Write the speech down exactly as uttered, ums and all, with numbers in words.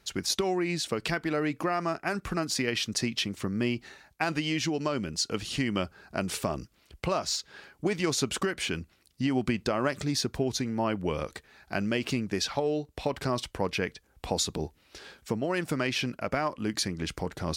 with stories, vocabulary, grammar and pronunciation teaching from me and the usual moments of humour and fun. Plus, with your subscription, you will be directly supporting my work and making this whole podcast project possible. For more information about Luke's English Podcast,